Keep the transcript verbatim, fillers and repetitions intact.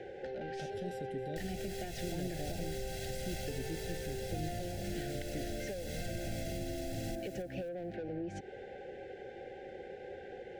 Après cette date, and I think that's wonderful. So it's okay then for Luis